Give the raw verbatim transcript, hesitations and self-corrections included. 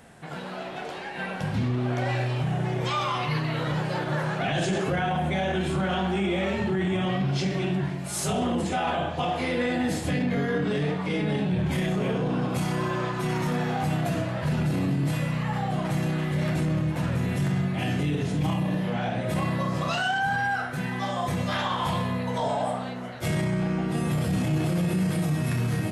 As a crowd gathers round the angry young chicken, someone's got a bucket in his finger, licking and giggling. And his mama cries,